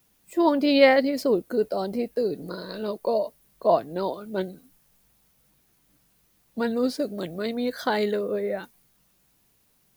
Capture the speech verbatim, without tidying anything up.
ช่วงที่แย่ที่สุดคือตอนที่ตื่นมาแล้วก็ก่อนนอนมันมันรู้สึกเหมือนไม่มีใครเลยอะ